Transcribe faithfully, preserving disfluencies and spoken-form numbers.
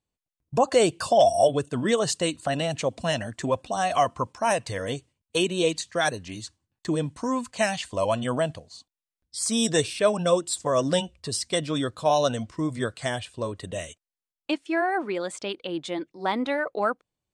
Book a call with the Real Estate Financial Planner to apply our proprietary eighty-eight strategies to improve cash flow on your rentals. See the show notes for a link to schedule your call and improve your cash flow today. If you're a real estate agent, lender, or